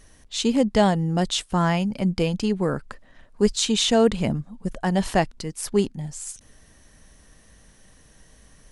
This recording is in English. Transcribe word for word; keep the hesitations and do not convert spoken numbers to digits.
She had done much fine and dainty work, which she showed him with unaffected sweetness.